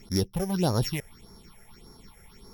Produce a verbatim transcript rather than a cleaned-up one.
എത്ര നല്ല ആശു